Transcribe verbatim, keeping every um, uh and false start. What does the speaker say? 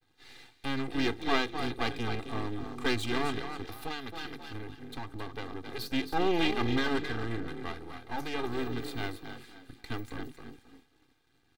And we apply it like in um, Crazy Army with the Flamenco. We're going to talk about that rhythm. It's the only American rudiment, by the way. All the other rudiments have come from